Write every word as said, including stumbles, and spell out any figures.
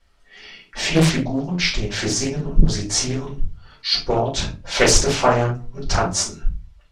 Vier Figuren stehen für Singen und Musizieren, Sport, Feste feiern und Tanzen.